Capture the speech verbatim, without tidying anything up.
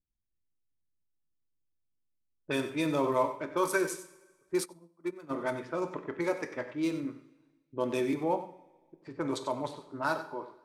Te entiendo, bro. Entonces, sí es como un crimen organizado, porque fíjate que aquí en donde vivo existen los famosos narcos.